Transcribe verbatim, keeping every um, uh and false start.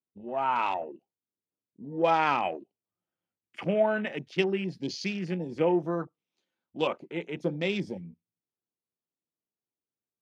Wow. Wow. Torn Achilles. The season is over. Look, it, it's amazing.